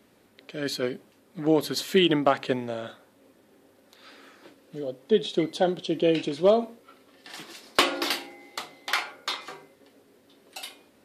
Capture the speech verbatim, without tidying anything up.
Okay, so the water's feeding back in there. We've got a digital temperature gauge as well.